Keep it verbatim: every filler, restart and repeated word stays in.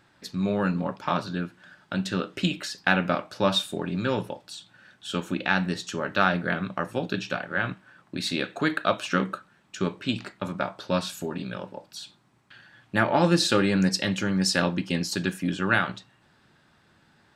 It's more and more positive until it peaks at about plus forty millivolts. So if we add this to our diagram, our voltage diagram, we see a quick upstroke to a peak of about plus forty millivolts. Now all this sodium that's entering the cell begins to diffuse around.